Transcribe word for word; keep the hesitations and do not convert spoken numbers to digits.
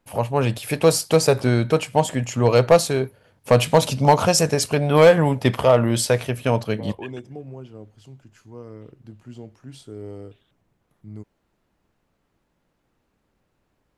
Franchement, j'ai kiffé. Toi, c- toi, ça te, toi, tu penses que tu l'aurais pas ce, enfin, tu penses qu'il te manquerait cet esprit de Noël ou t'es prêt à le sacrifier entre Bah, guillemets? honnêtement, moi, j'ai l'impression que, tu vois, euh, de plus en plus, euh,